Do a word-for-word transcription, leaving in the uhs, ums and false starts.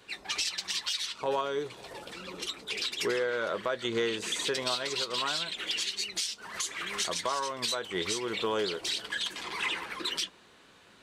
hollow where a budgie is sitting on eggs at the moment. A burrowing budgie, who would believe it?